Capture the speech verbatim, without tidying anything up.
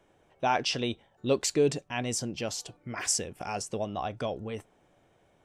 that actually looks good and isn't just massive as the one that I got with